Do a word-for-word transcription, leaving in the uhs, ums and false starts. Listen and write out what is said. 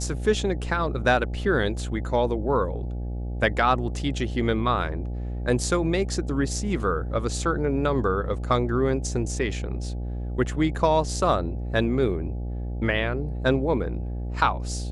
sufficient account of that appearance we call the world, that God will teach a human mind, and so makes it the receiver of a certain number of congruent sensations, which we call sun and moon, man and woman, house